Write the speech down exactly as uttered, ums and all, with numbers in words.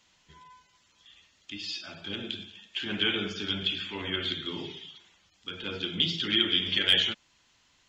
This happened three hundred seventy-four years ago, but as the mystery of the incarnation